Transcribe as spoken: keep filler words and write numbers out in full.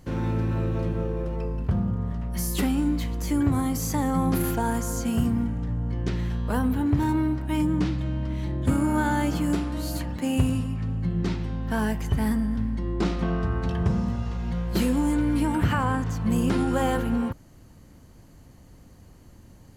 A stranger to myself I seem when remembering who I used to be back then. You in your heart, me wearing